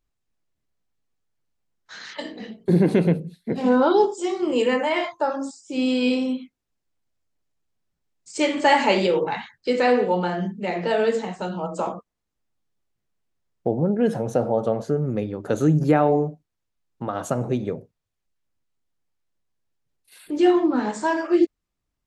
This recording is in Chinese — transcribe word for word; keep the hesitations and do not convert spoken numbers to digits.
然后这样你的那样东西现在还有吗？就在我们两个日常生活中。我们日常生活中是没有，可是要马上会有。要马上会